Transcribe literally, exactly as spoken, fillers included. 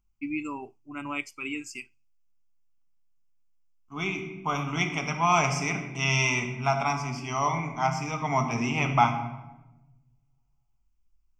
vivido una nueva experiencia. Luis, pues Luis, ¿qué te puedo decir? Eh, la transición ha sido, como te dije, va.